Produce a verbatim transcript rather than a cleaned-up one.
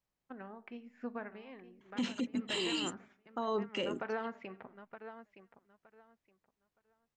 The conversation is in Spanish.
Bueno, ok, súper bien. Vamos, empecemos, Ok, empecemos, no perdamos tiempo, no perdamos tiempo, no perdamos tiempo, no perdamos